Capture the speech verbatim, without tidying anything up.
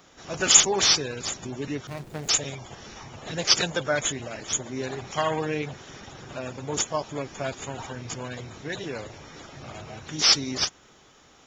other sources to video conferencing and extend the battery life. So we are empowering uh, the most popular platform for enjoying video, uh, P Cs.